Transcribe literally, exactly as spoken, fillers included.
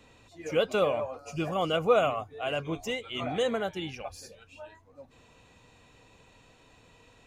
Tu as tort, tu devrais en avoir, à la beauté et même à l'intelligence.